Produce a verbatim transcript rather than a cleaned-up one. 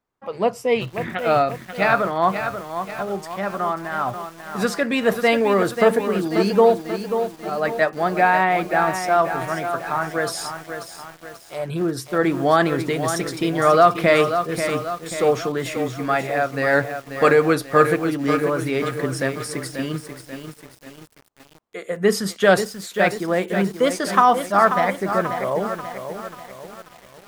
But let's say, let's say uh, Kavanaugh, Kavanaugh, how old's Kavanaugh now? Is this going to be the thing where it was perfectly legal, legal, uh, like that one guy down south was running for Congress, and he was thirty-one, he was dating a sixteen-year-old. Okay, there's some social issues you might have there, but it was perfectly legal as the age of consent was sixteen. This is just speculation. I mean, this is how far back they're going to go.